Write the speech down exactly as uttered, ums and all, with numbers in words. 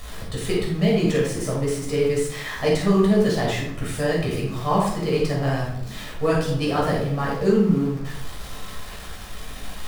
To fit many dresses on Missus Davis, I told her that I should prefer giving half the day to her, working the other in my own room.